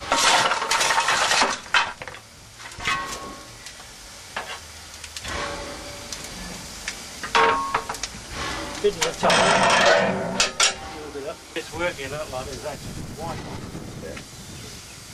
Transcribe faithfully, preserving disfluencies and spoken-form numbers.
Bit of a top. A little bit up. It's working out like there's actually white on. Yeah.